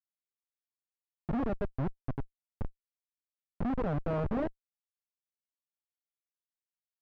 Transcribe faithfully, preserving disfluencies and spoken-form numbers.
한 다음에